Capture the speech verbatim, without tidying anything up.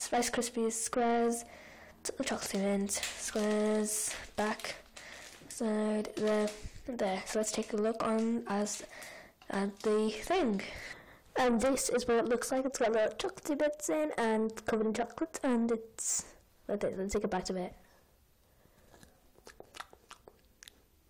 Rice Krispies, squares, chocolate mint, squares, back, side, there, there. So let's take a look on as at the thing. And this is what it looks like. It's got little chocolatey bits in and covered in chocolate, and it's, let's take a bite of it.